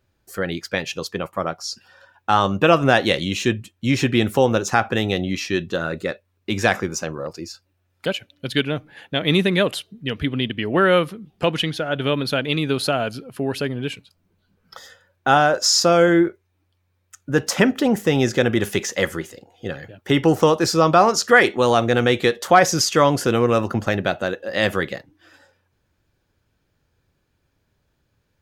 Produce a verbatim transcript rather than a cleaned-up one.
for any expansion or spin-off products. Um, but other than that, yeah, you should you should be informed that it's happening, and you should uh, get exactly the same royalties. Gotcha. That's good to know. Now, anything else you know people need to be aware of? Publishing side, development side, any of those sides for second editions? Uh, so the tempting thing is going to be to fix everything. You know, yeah. People thought this was unbalanced. Great. Well, I'm going to make it twice as strong, so no one will ever complain about that ever again.